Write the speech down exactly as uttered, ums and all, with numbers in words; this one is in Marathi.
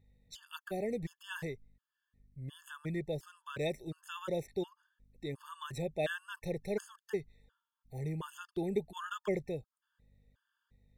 कारण भीती आहे. मी जमिनीपासून बऱ्याच उंचावर असतो तेव्हा माझ्या पायांना थरथर सुटते आणि माझं तोंड कोरडं पडतं.